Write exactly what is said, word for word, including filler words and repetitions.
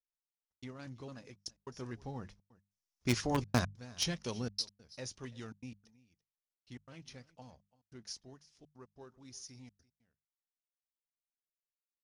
Iran gonna export the report. Before that, check the list, as per your need. Here I check all, to export full report we see here.